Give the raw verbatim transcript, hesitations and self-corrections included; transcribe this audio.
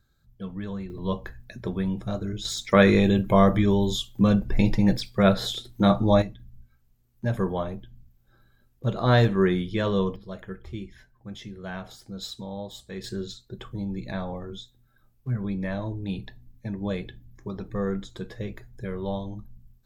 You'll really look at the wing feathers, striated barbules, mud painting its breast, not white, never white, but ivory yellowed like her teeth when she laughs in the small spaces between the hours where we now meet and wait for the birds to take their long